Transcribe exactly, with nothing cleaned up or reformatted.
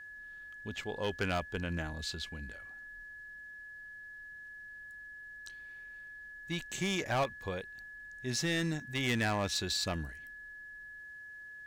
which will open up an analysis window. The key output is in the analysis summary.